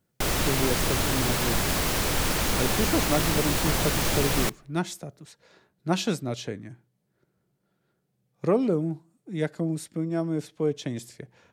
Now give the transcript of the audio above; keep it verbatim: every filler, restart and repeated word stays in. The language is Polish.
Próbuję status magii. Ale przyszłość magii warunkują status czarodziejów. Nasz status. Nasze znaczenie. Rolę, jaką spełniamy w społeczeństwie.